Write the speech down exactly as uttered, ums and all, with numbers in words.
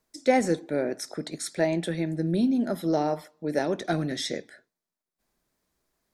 desert birds could explain to him the meaning of love without ownership.